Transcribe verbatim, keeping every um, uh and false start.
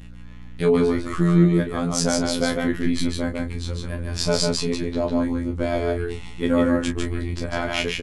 It was a crude yet unsatisfactory piece of mechanism and necessitated doubling the battery in order to bring it into action.